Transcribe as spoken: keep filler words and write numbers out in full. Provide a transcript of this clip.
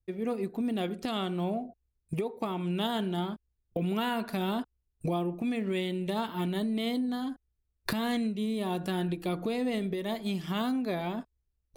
ebiro ikumi na bitaano by'okwa munana omwaka gwa rukumi rwenda ana n'ena kandi yatandika kwebembera ihanga